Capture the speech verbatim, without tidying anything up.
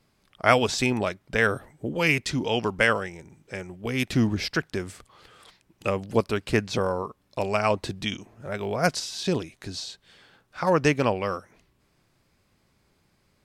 I always seem like they're way too overbearing and, and way too restrictive of what their kids are allowed to do. And I go, well, that's silly, because how are they going to learn?